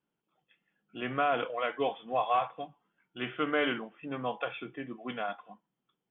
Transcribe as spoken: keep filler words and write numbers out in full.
Les mâles ont la gorge noirâtre, les femelles l'ont finement tachetée de brunâtre.